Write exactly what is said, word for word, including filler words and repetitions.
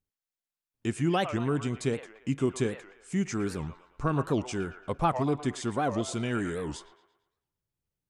If you like emerging tech, ecotech, futurism, permaculture, apocalyptic survival scenarios,